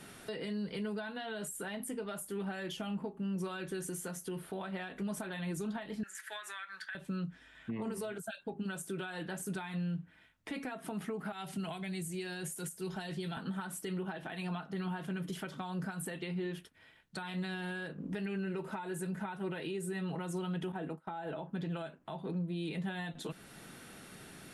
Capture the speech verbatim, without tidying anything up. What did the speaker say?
In, in Uganda, das Einzige, was du halt schon gucken solltest, ist, dass du vorher, du musst halt deine gesundheitlichen Vorsorgen treffen mhm. und du solltest halt gucken, dass du da, dass du deinen Pickup vom Flughafen organisierst, dass du halt jemanden hast, dem du halt einigermaßen, dem du halt vernünftig vertrauen kannst, der dir hilft, deine, wenn du eine lokale SIM-Karte oder eSIM oder so, damit du halt lokal auch mit den Leuten auch irgendwie Internet und